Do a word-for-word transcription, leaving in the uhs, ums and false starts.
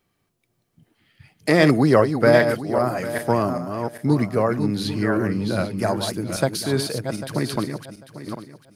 And we are back live from Moody Gardens here in uh, Galveston, Texas at the twenty twenty